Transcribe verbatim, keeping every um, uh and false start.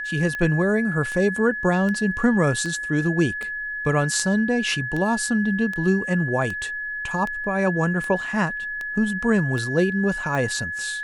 She has been wearing her favorite browns and primroses through the week, but on Sunday she blossomed into blue and white, topped by a wonderful hat whose brim was laden with hyacinths.